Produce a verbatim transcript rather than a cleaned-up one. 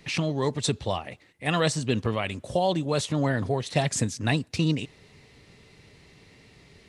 National Roper Supply. N R S has been providing quality Western wear and horse tack since nineteen eighty.